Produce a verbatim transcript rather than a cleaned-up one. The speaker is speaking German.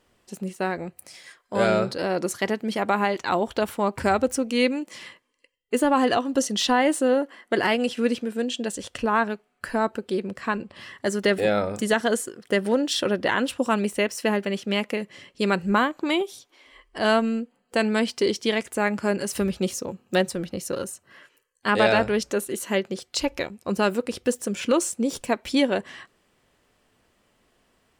das nicht sagen. Und ja. äh, das rettet mich aber halt auch davor, Körbe zu geben. Ist aber halt auch ein bisschen scheiße, weil eigentlich würde ich mir wünschen, dass ich klare Körbe geben kann. Also der ja. die Sache ist, der Wunsch oder der Anspruch an mich selbst wäre halt, wenn ich merke, jemand mag mich, ähm, dann möchte ich direkt sagen können, ist für mich nicht so, wenn es für mich nicht so ist. Aber ja. dadurch, dass ich es halt nicht checke und zwar wirklich bis zum Schluss nicht kapiere,